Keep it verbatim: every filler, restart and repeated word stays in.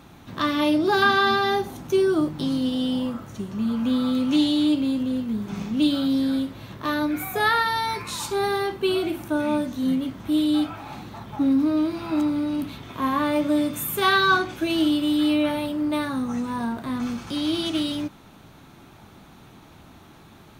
I love to eat. Li, li, li, li, li, li, li. I'm such a beautiful guinea pig. Mm-hmm. I look so pretty right now while I'm eating.